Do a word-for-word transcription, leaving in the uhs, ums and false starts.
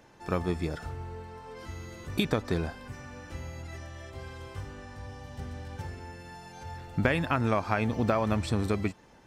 prawy wierch. I to tyle. Bain an Lochain udało nam się zdobyć